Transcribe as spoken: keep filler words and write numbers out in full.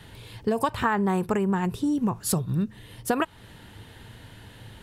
แล้วก็ทานในปริมาณที่เหมาะสมสำหรับ